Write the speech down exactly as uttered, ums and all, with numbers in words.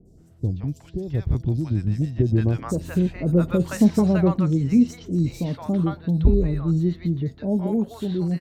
Dans Boosquet va proposer des visites dès demain. Ça fait à peu près cent cinquante ans qu'ils existent et ils sont en train de tomber en déséquilibre. En gros, ce sont des